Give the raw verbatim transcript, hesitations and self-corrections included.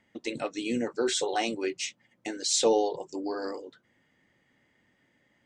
of the universal language and the soul of the world.